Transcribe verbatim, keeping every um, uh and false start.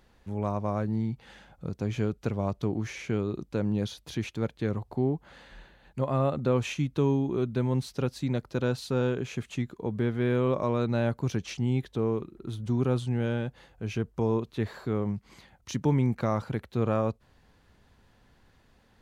volávání, takže trvá to už téměř tři čtvrtě roku. No a další tou demonstrací, na které se Ševčík objevil, ale ne jako řečník, to zdůrazňuje, že po těch připomínkách rektora